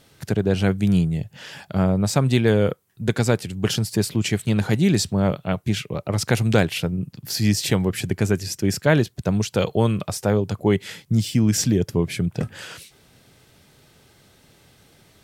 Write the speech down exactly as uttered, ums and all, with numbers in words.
некоторые даже обвинения. На самом деле доказательств в большинстве случаев не находились. Мы опиш... расскажем дальше, в связи с чем вообще доказательства искались, потому что он оставил такой нехилый след, в общем-то.